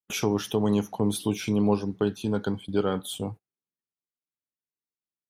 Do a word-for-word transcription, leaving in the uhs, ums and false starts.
что мы ни в коем случае не можем пойти на конфедерацию.